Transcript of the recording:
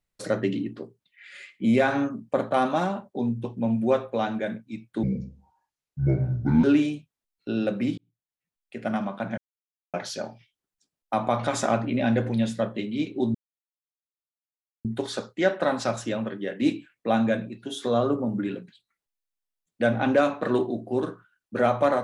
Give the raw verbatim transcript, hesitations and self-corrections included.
strategi itu. Yang pertama, untuk membuat pelanggan itu beli lebih, kita namakan upsell. Apakah saat ini Anda punya strategi untuk setiap transaksi yang terjadi, pelanggan itu selalu membeli lebih? Dan Anda perlu ukur berapa